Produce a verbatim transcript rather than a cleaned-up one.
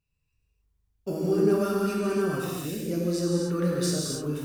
Omwana wa muliraanwa waffe yaguze bu ddoola bisatu.